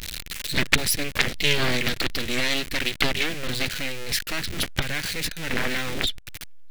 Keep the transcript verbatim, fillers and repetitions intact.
se pasa el cultivo de la totalidad del territorio nos deja en escasos parajes arbolados.